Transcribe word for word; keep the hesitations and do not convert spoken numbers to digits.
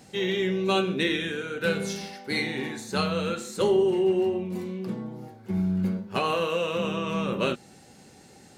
I maneres spiser som